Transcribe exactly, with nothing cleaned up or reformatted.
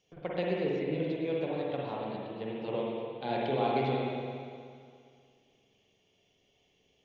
ব্যাপারটা কি যে সিনিয়র জুনিয়র তেমন একটা ভাবে না আর কি। যেমন ধরো আহ, কেউ আগে